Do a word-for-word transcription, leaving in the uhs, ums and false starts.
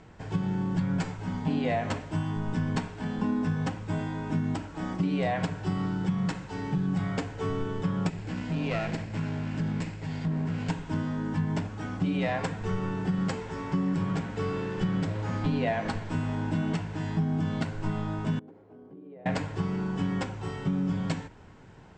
Diam. Diam. Diam. Diam. Diam. Diam.